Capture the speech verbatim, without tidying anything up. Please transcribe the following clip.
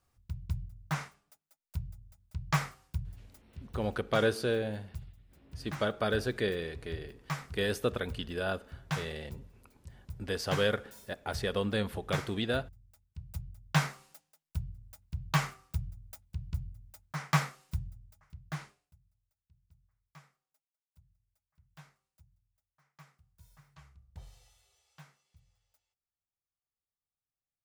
Como que parece, sí, pa- parece que, que- que esta tranquilidad eh, de saber eh, hacia dónde enfocar tu vida.